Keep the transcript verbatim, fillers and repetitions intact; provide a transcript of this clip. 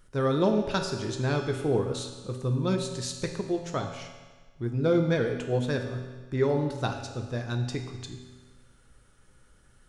There are long passages now before us of the most despicable trash, with no merit whatever beyond that of their antiquity.